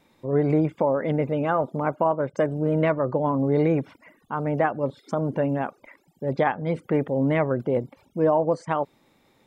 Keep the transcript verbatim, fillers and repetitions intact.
relief or anything else. My father said we never go on relief. I mean, that was something that the Japanese people never did. We always helped.